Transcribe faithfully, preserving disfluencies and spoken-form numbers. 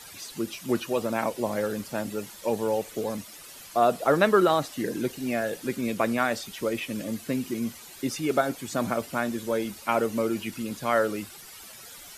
which which was an outlier in terms of overall form. Uh, I remember last year looking at looking at Bagnaia situation and thinking, is he about to somehow find his way out of MotoGP entirely?